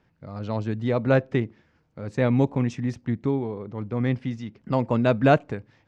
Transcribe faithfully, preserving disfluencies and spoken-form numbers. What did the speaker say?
un genre je dis ablater. Euh, c'est un mot qu'on utilise plutôt euh, dans le domaine physique. Donc on ablate